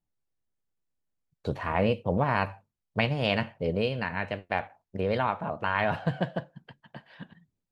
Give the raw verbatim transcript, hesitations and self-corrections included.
สุดท้ายนี้ผมว่าไม่แน่นะเดี๋ยวนี้หนังอาจจะแบบเดี๋ยวไม่รอดเปล่าตายว่ะ